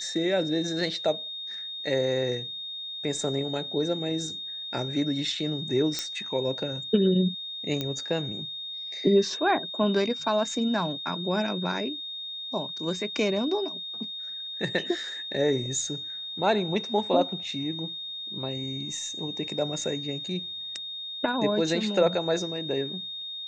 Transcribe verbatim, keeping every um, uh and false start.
ser, às vezes a gente tá é, pensando em uma coisa, mas a vida, o destino, Deus te coloca Sim. em outro caminho. Isso é, quando ele fala assim, não, agora vai, pronto, você querendo ou não. É isso. Mari, muito bom falar contigo, mas eu vou ter que dar uma saidinha aqui. Tá Depois ótimo. A gente troca mais uma ideia, viu?